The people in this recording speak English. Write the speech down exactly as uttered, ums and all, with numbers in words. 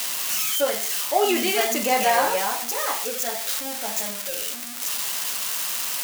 So it's oh, you did it together? Area. Yeah, it's a two person thing.